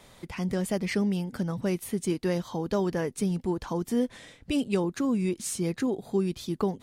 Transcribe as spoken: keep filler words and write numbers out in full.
谭德赛的声明可能会刺激对猴痘的进一步投资，并有助于协助呼吁提供